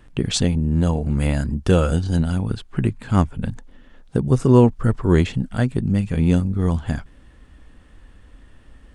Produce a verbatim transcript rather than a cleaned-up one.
Dare say no man does, and I was pretty confident that with a little preparation I could make a young girl happy.